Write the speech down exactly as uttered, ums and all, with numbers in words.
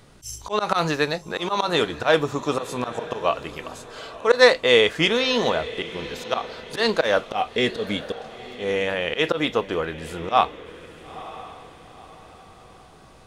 こんな感じでね、今までよりだいぶ複雑なことができます。これで、えー、フィルインをやっていくんですが、前回やったはちビート、えー、はちビートと言われるリズムが